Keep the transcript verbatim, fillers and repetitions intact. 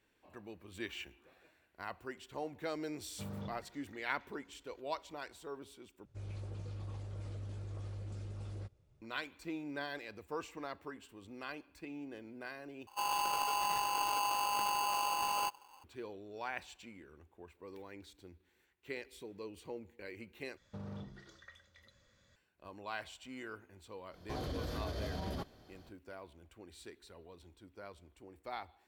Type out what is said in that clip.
comfortable position. I preached homecomings, uh, excuse me, I preached uh, watch night services for nineteen ninety. The first one I preached was nineteen ninety until last year. And of course, Brother Langston canceled those home, uh, he canceled um, last year, and so I did, was not there in two thousand twenty-six. I was in two thousand twenty-five.